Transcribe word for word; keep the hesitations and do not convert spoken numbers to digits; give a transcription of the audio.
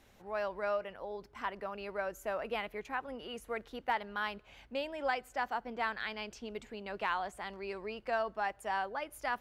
Royal Road and Old Patagonia Road. So again, if you're traveling eastward, keep that in mind. Mainly light stuff up and down I nineteen between Nogales and Rio Rico, but uh, light stuff